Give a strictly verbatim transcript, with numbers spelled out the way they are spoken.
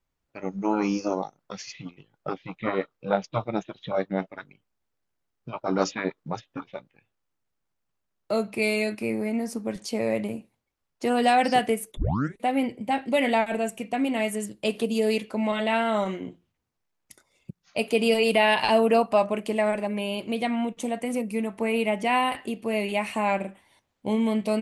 pero no he ido a, a Sicilia. Así que las dos van a ser ciudades nuevas para mí, lo cual lo hace más interesante. Ok, ok, bueno, súper chévere. Yo la Sí. verdad es que también, ta- bueno, la verdad es que también a veces he querido ir como a la, um, he querido ir a, a Europa porque la verdad me, me llama mucho la atención que uno puede ir allá y puede viajar un montón